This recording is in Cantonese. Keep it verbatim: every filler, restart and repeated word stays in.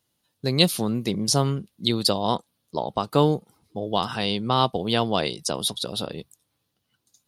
另一款點心要咗蘿蔔糕，冇話係孖寶優惠就縮咗水